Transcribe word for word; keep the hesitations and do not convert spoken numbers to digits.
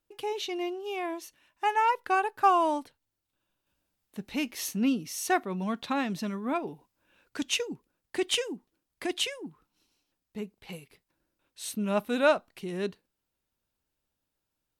vacation in years, and I've got a cold." The pig sneezed several more times in a row. Ka-choo, ka-choo, ka-choo. Big Pig: "Snuff it up, kid."